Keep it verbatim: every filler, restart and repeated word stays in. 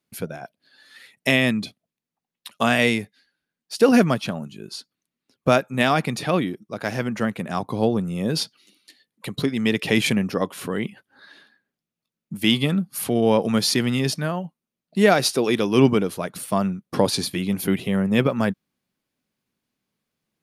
for that. And I still have my challenges, but now I can tell you, like, I haven't drank an alcohol in years, completely medication and drug free, vegan for almost seven years now. Yeah, I still eat a little bit of like fun processed vegan food here and there, but my